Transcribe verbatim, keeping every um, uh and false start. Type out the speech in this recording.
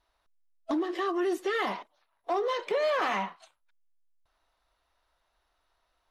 Oh my God, what is that? Oh my God.